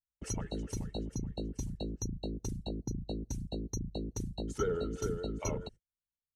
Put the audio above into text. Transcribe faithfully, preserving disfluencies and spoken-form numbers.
Stairs up.